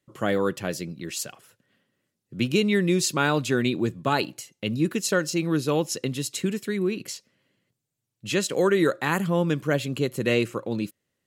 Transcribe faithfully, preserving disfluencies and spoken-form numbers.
prioritizing yourself. Begin your new smile journey with Byte, and you could start seeing results in just two to three weeks. Just order your at-home impression kit today for only